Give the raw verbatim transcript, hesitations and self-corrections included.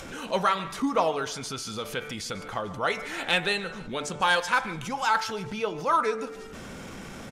around two dollars since this is a fifty cent card, right? And then once a buyout's happening, you'll actually be alerted